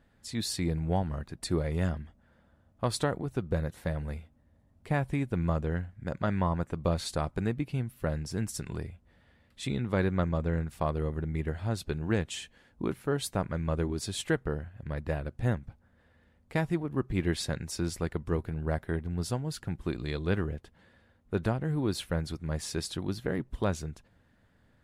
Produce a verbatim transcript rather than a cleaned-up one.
As you see in Walmart at two a m I'll start with the Bennett family. Kathy, the mother, met my mom at the bus stop and they became friends instantly. She invited my mother and father over to meet her husband, Rich, who at first thought my mother was a stripper and my dad a pimp. Kathy would repeat her sentences like a broken record and was almost completely illiterate. The daughter who was friends with my sister was very pleasant.